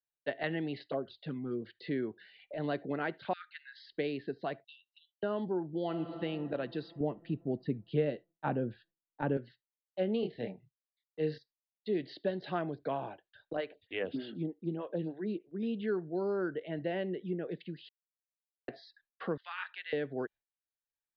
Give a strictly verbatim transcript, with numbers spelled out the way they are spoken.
the enemy starts to move too. And like when I talk in this space, it's like the number one thing that I just want people to get out of out of anything is, dude, spend time with God. Like, yes. you, you know, and read read your word. And then, you know, if you hear that's provocative or